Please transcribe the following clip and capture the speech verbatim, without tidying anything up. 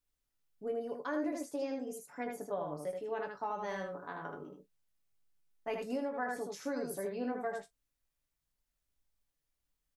when you understand these principles, if you want to call them um, like universal truths or universal